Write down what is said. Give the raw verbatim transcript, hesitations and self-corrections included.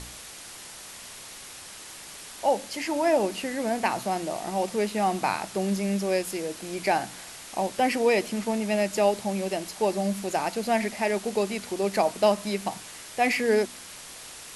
哦，其实我也有去日本的打算的，然后我特别希望把东京作为自己的第一站。哦，但是我也听说那边的交通有点错综复杂，就算是开着 Google 地图都找不到地方。但是